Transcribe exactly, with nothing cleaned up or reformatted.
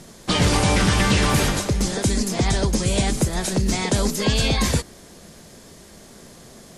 Doesn't matter where, doesn't matter when.